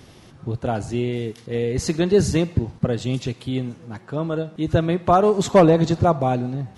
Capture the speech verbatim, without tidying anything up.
por trazer é, esse grande exemplo para a gente aqui na Câmara e também para os colegas de trabalho, né?